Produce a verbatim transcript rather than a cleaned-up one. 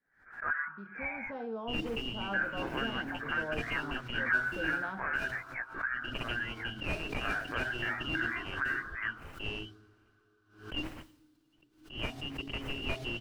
Because I always thought about them, the boy answered, say nothing.